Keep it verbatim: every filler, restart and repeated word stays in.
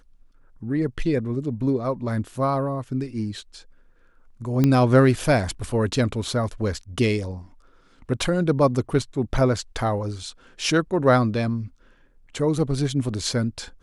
reappeared a little blue outline far off in the east, going now very fast before a gentle southwest gale, returned above the Crystal Palace towers, circled round them, chose a position for descent,